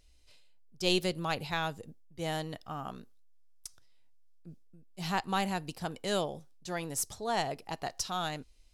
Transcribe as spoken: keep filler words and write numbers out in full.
David might have been, um, ha- might have become ill during this plague at that time.